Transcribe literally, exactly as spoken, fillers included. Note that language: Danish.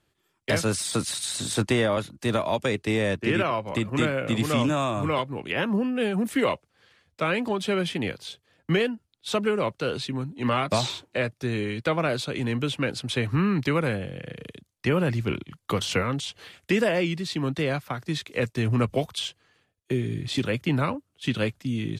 Ja. Altså, så, så, så det er også, det der opad, det er... Det, det er der opad. Det, det, det, det, det er de finere... Hun er opnået. Ja, men hun, hun fyrer op. Der er ingen grund til at være generet. Men så blev det opdaget, Simon, i marts, Hva? at øh, der var der altså en embedsmand, som sagde, hmm, det var da, det var da alligevel godt sørens. Det, der er i det, Simon, det er faktisk, at øh, hun har brugt øh, sit rigtige navn, sit rigtige